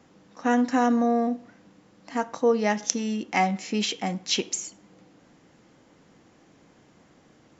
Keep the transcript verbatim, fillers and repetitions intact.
Guacamole, Takoyaki and Fish and Chips